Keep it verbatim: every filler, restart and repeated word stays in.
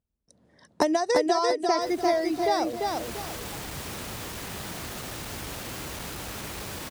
Another, Another dog, dog secretary, secretary show. show.